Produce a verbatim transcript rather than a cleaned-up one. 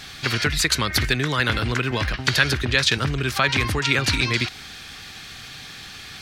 For thirty-six months with a new line on unlimited welcome. In times of congestion, unlimited five G and four G L T E may be